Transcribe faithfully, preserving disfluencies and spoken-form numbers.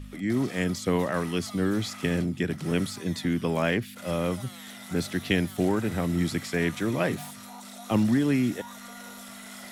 you, and so our listeners can get a glimpse into the life of Mister Ken Ford and how music saved your life. I'm really